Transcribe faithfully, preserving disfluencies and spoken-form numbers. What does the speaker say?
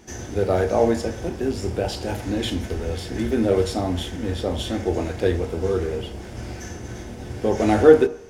that I'd always like, what is the best definition for this? Even though it sounds, it sounds simple when I tell you what the word is. But when I heard that